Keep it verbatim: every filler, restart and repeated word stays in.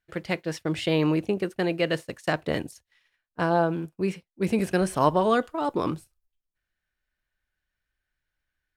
protect us from shame. We think it's going to get us acceptance. Um, we we think it's going to solve all our problems.